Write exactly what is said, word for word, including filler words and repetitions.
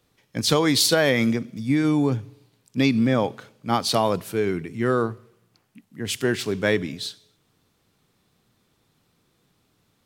And so he's saying, you need milk, not solid food. You're, you're spiritually babies.